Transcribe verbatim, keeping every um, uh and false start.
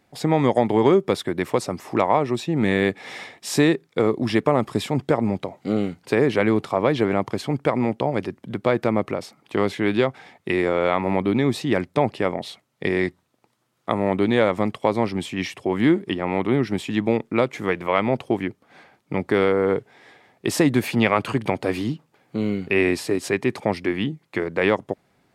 forcément me rendre heureux, parce que des fois ça me fout la rage aussi, mais c'est euh, où j'ai pas l'impression de perdre mon temps. Mmh. Tu sais, j'allais au travail, j'avais l'impression de perdre mon temps et de ne pas être à ma place. Tu vois ce que je veux dire ? Et euh, à un moment donné aussi, il y a le temps qui avance. Et à un moment donné, à vingt-trois ans, je me suis dit, je suis trop vieux. Et il y a un moment donné où je me suis dit, bon, là, tu vas être vraiment trop vieux. Donc, euh, essaye de finir un truc dans ta vie. Mmh. Et c'est, ça a été tranche de vie, que d'ailleurs... Pour...